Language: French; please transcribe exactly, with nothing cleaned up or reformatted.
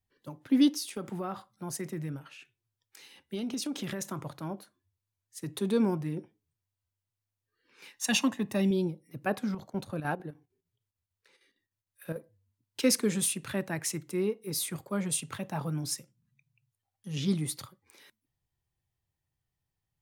Donc plus vite tu vas pouvoir lancer tes démarches. Mais il y a une question qui reste importante, c'est de te demander, sachant que le timing n'est pas toujours contrôlable, euh, qu'est-ce que je suis prête à accepter et sur quoi je suis prête à renoncer? J'illustre.